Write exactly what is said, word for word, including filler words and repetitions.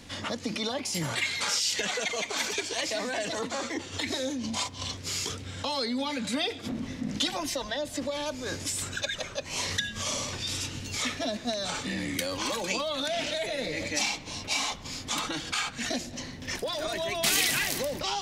I think he likes you. Shut up. All right, all right. Oh, you want a drink? Give him some, man. See what happens. There you go. Whoa, hey. Whoa, hey, hey. Okay. Whoa, whoa, whoa, whoa, hey, hey. Whoa.